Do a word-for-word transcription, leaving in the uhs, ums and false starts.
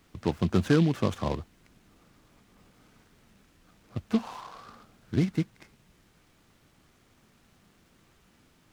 Tot een penseel moet vasthouden. Maar toch weet ik